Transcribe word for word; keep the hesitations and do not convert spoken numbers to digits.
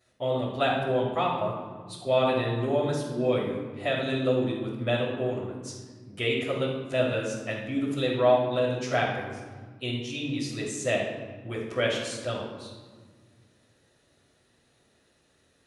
On the platform proper squatted an enormous warrior, heavily loaded with metal ornaments, gay-colored feathers, and beautifully wrought leather trappings, ingeniously set with precious stones.